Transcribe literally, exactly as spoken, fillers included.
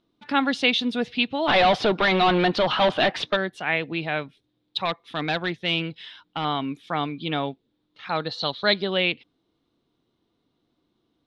conversations with people. I also bring on mental health experts. I we have talked from everything um, from, you know, how to self-regulate.